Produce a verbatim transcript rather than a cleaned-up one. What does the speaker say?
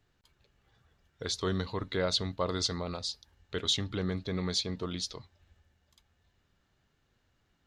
Estoy mejor que hace un par de semanas, pero simplemente no me siento listo.